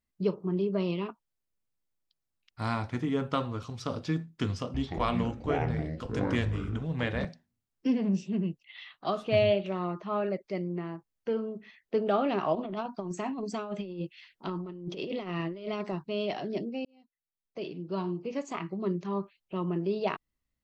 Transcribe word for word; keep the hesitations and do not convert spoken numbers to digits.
giục mình đi về đó. À thế thì yên tâm rồi, không sợ chứ tưởng sợ đi quá lố quên này cộng thêm tiền thì đúng là mệt đấy. Ok rồi, thôi lịch trình à, tương tương đối là ổn rồi đó. Còn sáng hôm sau thì ờ, mình chỉ là lê la cà phê ở những cái tiệm gần cái khách sạn của mình thôi, rồi mình đi dạo